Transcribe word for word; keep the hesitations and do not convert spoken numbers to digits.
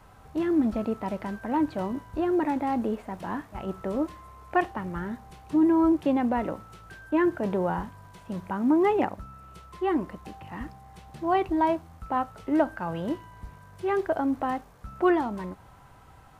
yang menjadi tarikan pelancong yang berada di Sabah, yaitu pertama, Gunung Kinabalu, yang kedua, Simpang Mengayau, yang ketiga, Wildlife Park Lokawi, yang keempat, Pulau Manu.